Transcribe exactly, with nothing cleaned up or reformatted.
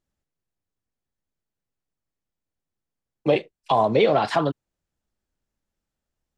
没哦，没有啦，他们